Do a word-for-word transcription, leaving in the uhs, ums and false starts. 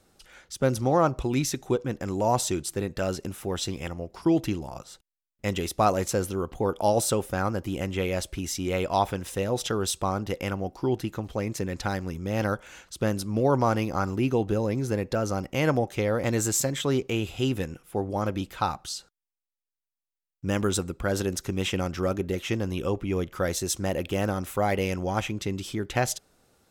spends more on police equipment and lawsuits than it does enforcing animal cruelty laws. N J Spotlight says the report also found that the N J S P C A often fails to respond to animal cruelty complaints in a timely manner, spends more money on legal billings than it does on animal care, and is essentially a haven for wannabe cops. Members of the President's Commission on Drug Addiction and the Opioid Crisis met again on Friday in Washington to hear testimony.